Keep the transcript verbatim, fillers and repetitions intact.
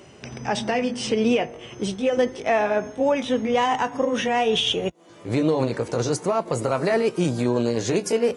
Оставить след, сделать э, пользу для окружающих. Виновников торжества поздравляли и юные жители